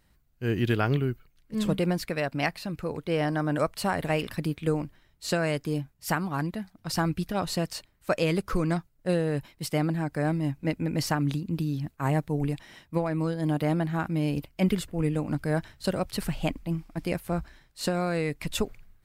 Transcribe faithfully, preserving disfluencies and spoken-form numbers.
øh, i det lange løb. Jeg tror, det man skal være opmærksom på, det er, når man optager et realkreditlån, så er det samme rente og samme bidragssats for alle kunder, øh, hvis det er, man har at gøre med, med, med sammenlignelige ejerboliger. Hvorimod, når det er, man har med et andelsboliglån at gøre, så er det op til forhandling, og derfor så øh, kan to